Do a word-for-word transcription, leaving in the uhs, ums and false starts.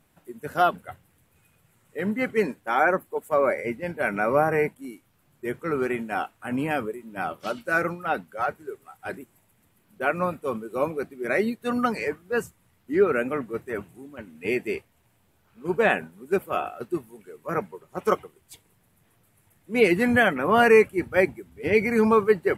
इंतखाब का M D P तारफ कोफावा agenda नवारे की देखल वरिना अनिया वरिना गद्दारुना गातिलुना अदि दानोंतो मिगोम गति रैतुन्नं एव्वेस यो रंगल गोते वुमन नेदे नुबैन नुदफा अतुबुगे वरबड हतरक बिच मी एजेंडा नवारे की बैग मेगिरि हुम वेज्जे